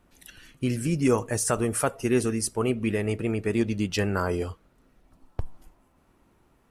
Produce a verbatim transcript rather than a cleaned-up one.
Il video è stato infatti reso disponibile nei primi periodi di gennaio.